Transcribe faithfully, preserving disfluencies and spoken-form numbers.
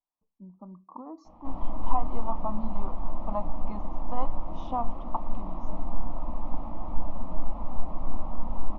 vom größten Teil ihrer Familie, von der Gesellschaft abgewiesen.